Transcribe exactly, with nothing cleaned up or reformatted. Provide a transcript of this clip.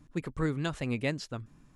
We could prove nothing against them.